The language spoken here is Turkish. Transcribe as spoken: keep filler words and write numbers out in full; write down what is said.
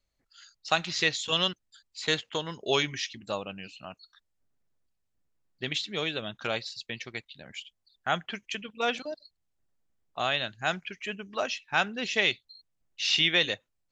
Sanki ses tonun ses tonun oymuş gibi davranıyorsun artık. Demiştim ya, o yüzden ben Crysis beni çok etkilemişti. Hem Türkçe dublaj var. Aynen. Hem Türkçe dublaj hem de şey, şiveli.